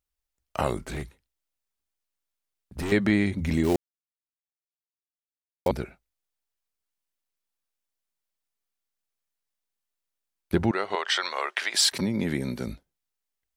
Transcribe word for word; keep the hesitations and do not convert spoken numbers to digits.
Aldrig. Debiglioder. Det borde ha hörts en mörk viskning i vinden.